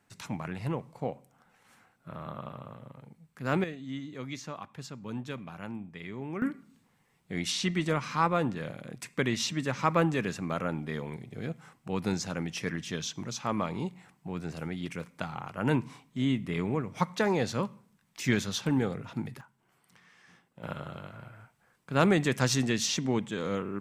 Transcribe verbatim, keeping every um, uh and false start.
탁 말을 해놓고 어, 그 다음에 이 여기서 앞에서 먼저 말한 내용을 여기 십이 절 하반절, 특별히 십이 절 하반절에서 말하는 내용이고요. 모든 사람이 죄를 지었으므로 사망이 모든 사람에게 이르렀다라는 이 내용을 확장해서 뒤에서 설명을 합니다. 어, 그 다음에 이제 다시 이제 십오 절